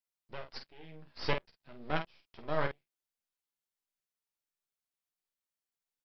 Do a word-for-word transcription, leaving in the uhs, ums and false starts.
But scheme, set and match to marry.